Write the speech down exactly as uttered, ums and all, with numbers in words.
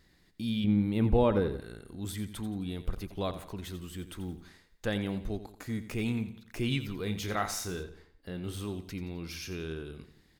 E embora os U dois, e em particular o vocalista dos U dois, tenha um pouco que caído, caído em desgraça uh, nos últimos uh,